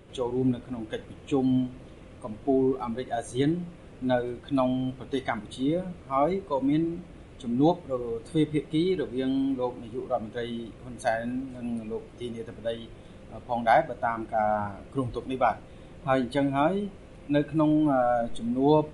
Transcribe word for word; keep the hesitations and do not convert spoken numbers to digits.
ចូលរួមនៅក្នុងកិច្ចប្រជុំកម្ពុជាអាមេរិកអាស៊ាននៅក្នុងប្រទេសកម្ពុជាហើយក៏មានជំនួបទ្វេភាគីរវាងលោកនាយករដ្ឋមន្ត្រីហ៊ុនសែននិងលោកទីនាយដ្ឋបតីផងដែរបើតាមការគ្រោងទុកនេះបាទហើយអញ្ចឹងហើយនៅក្នុងជំនួប